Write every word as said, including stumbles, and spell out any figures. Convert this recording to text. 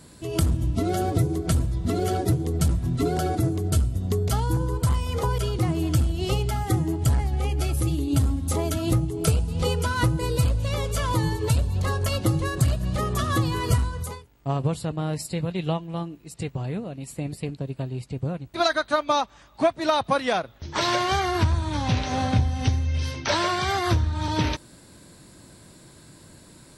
वर्षमा स्टेप अलि long long step भयो अनि सेम सेम तरिकाले स्टेप भयो अनि बेलाका क्रममा कोपिला परियार